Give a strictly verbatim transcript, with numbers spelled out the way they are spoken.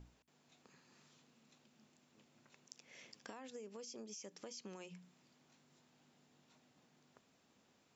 каждый восемьдесят восьмой